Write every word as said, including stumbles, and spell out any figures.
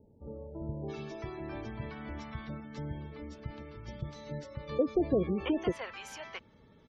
Este servicio, este te... servicio te...